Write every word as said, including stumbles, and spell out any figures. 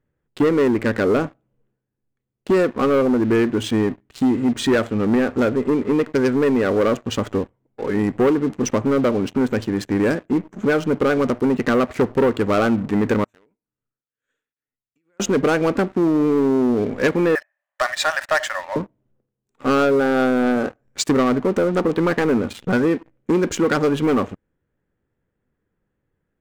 και με υλικά καλά και ανάλογα με την περίπτωση υψηλή αυτονομία, δηλαδή είναι εκπαιδευμένη η αγορά ως προς αυτό. Οι υπόλοιποι που προσπαθούν να ανταγωνιστούν στα χειριστήρια ή που βγάζουν πράγματα που είναι και καλά πιο προ και βαράνε την τιμή τερματιού, βγάζουν πράγματα που έχουν τα μισά λεφτά, ξέρω εγώ, αλλά στην πραγματικότητα δεν τα προτιμά κανένας. Δηλαδή είναι ψιλοκαθορισμένο αυτό.